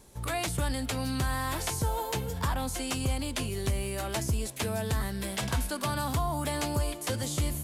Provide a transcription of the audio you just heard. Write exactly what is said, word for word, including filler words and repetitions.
Grace running through my soul, I don't see any delay. All I see is pure alignment. I'm still gonna hold and wait till the shift